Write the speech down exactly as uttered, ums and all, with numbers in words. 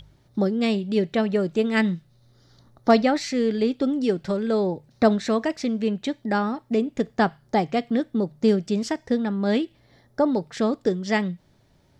mỗi ngày đều trau dồi tiếng Anh. Phó giáo sư Lý Tuấn Diệu thổ lộ, trong số các sinh viên trước đó đến thực tập tại các nước mục tiêu chính sách thương năm mới, có một số tưởng rằng